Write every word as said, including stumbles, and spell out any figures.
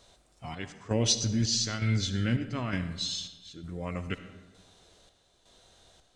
I've crossed these sands many times, said one of them.